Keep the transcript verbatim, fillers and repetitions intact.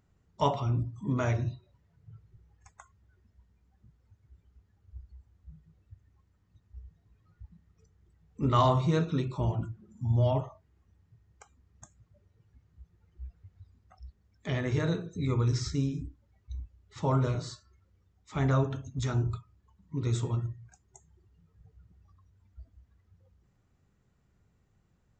open mail. Now here click on more, and here you will see folders. Find out junk, this one.